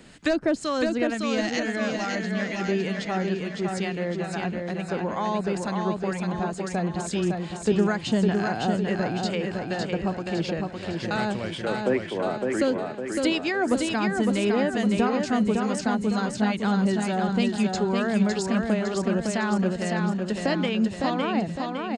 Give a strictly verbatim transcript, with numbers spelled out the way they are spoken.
Bill Kristol is going to be an editor-at-large, and you're going to be in charge of Weekly Standard. And I think that we're all, based on your reporting in the past, excited to see the direction uh, that you take, the, the publication. Congratulations. Uh, Thanks a lot. Thanks so, a lot. Steve, you're a Wisconsin native, and Donald Trump was in Wisconsin last night on his uh, thank you tour, and we're just going to play a little bit of sound of him defending Paul Ryan.